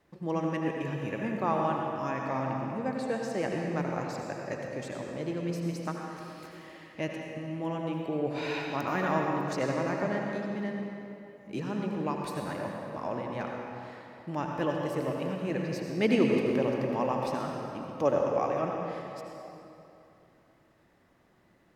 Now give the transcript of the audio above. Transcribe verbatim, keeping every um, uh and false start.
Mulla on mennyt ihan hirveän kauan aikaa niin hyväksyä se ja ymmärtää sitä, että kyse on mediumismista. Et mulla on niinku, mä oon aina ollut niinku selväläköinen ihminen. Ihan niinku lapsena jo mä olin ja mä pelotti silloin ihan hirveän. Siis mediumismi pelotti mua lapsena niinku todella paljon.